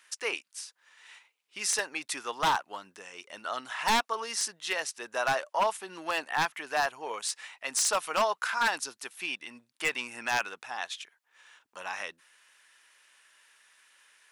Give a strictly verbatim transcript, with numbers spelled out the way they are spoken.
States. He sent me to the lot one day and unhappily suggested that I often went after that horse and suffered all kinds of defeat in getting him out of the pasture. But I had